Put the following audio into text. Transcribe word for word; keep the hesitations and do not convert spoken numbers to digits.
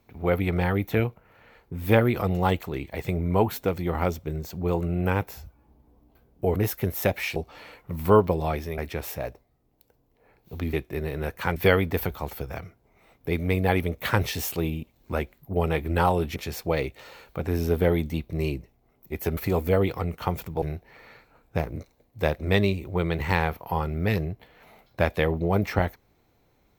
whoever you're married to, very unlikely. I think most of your husbands will not, or misconceptual verbalizing I just said. It'll be in, in a kind of very difficult for them. They may not even consciously like want to acknowledge it this way, but this is a very deep need. It's a feel very uncomfortable that that many women have on men, that they're one track.